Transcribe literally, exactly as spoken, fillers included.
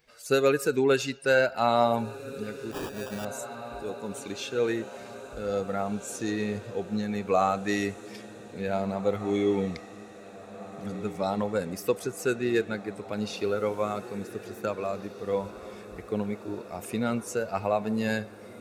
Co je velice důležité a jak už možná jste o tom slyšeli, v rámci obměny vlády já navrhuju dva nové místopředsedy. Jednak je to paní Schillerová jako místopředseda vlády pro ekonomiku a finance a hlavně